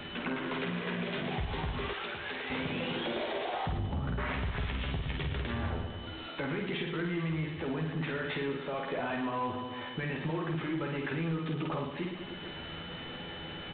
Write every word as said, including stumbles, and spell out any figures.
Der britische Premierminister Winston Churchill sagte einmal, wenn es morgen früh bei dir klingelt und du kannst sitzen,